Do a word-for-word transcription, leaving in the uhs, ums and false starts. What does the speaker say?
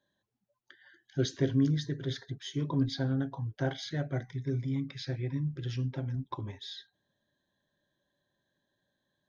Els terminis de prescripció començaran a comptar-se a partir del dia en què s'hagueren presumptament comès.